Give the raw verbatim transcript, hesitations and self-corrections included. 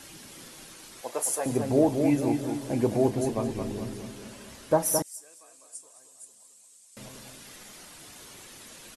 Und das ist ein Gebot Jesu, ein Gebot des Evangeliums. Das